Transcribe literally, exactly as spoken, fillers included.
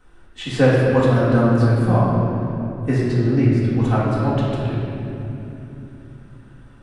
She said that what I have done so far isn't in the least what I was wanting to do.